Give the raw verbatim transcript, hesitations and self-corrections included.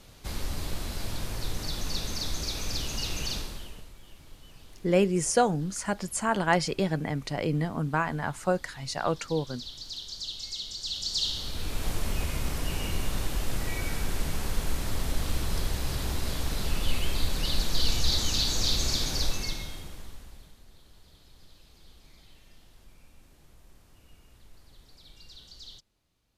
Lady Soames hatte zahlreiche Ehrenämter inne und war eine erfolgreiche Autorin.